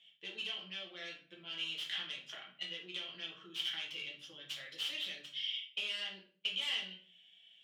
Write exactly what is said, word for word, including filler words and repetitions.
that we don't know where the money is coming from and that we don't know who's trying to influence our decisions. And again,